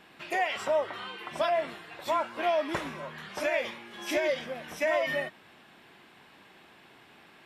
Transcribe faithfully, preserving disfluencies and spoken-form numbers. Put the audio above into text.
Che sono? sei, quattro, sei, sei, sei.